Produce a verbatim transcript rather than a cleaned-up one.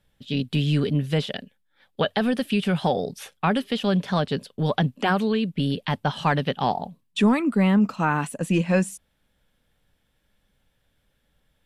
do you envision? Whatever the future holds, artificial intelligence will undoubtedly be at the heart of it all. Join Graham Class as he hosts